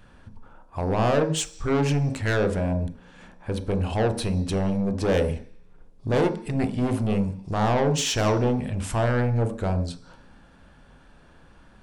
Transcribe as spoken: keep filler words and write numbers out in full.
A large Persian caravan has been halting during the day. Late in the evening, loud shouting and firing of guns